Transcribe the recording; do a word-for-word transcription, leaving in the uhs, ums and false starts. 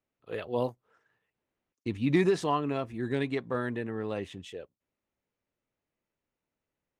Yeah, well, if you do this long enough, you're going to get burned in a relationship.